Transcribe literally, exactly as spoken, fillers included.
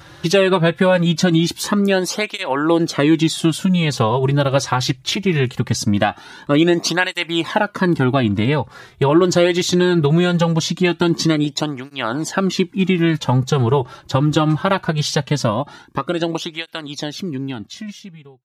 기자회가 발표한 이천이십삼 년 세계 언론 자유지수 순위에서 우리나라가 사십칠 위를 기록했습니다. 이는 지난해 대비 하락한 결과인데요. 이 언론 자유지수는 노무현 정부 시기였던 지난 이천육 년 삼십일 위를 정점으로 점점 하락하기 시작해서 박근혜 정부 시기였던 이천십육 년 칠십 위로